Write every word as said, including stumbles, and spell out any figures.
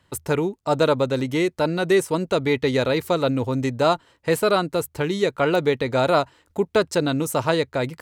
ಸ್ಥರು ಅದರ ಬದಲಿಗೆ ತನ್ನದೇ ಸ್ವಂತ ಬೇಟೆಯ ರೈಫಲ್ ಅನ್ನು ಹೊಂದಿದ್ದ ಹೆಸರಾಂತ ಸ್ಥಳೀಯ ಕಳ್ಳಬೇಟೆಗಾರ ಕುಟ್ಟಚ್ಚನನ್ನು ಸಹಾಯಕ್ಕಾಗಿ.